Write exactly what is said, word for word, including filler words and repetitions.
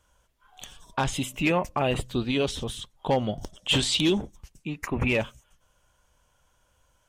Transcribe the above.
Asistió a estudiosos como Jussieu y Cuvier.